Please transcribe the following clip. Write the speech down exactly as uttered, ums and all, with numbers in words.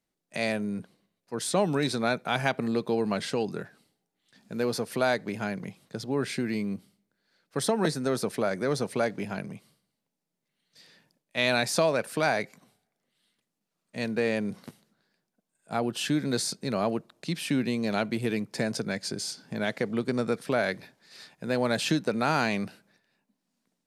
And for some reason, I, I happened to look over my shoulder, and there was a flag behind me because we were shooting. For some reason, there was a flag. There was a flag behind me. And I saw that flag, and then I would shoot in this, you know, I would keep shooting, and I'd be hitting tens and X's. And I kept looking at that flag. And then when I shoot the nine,